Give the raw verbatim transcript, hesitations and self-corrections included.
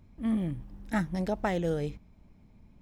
อืม อะ งั้นก็ไปเลย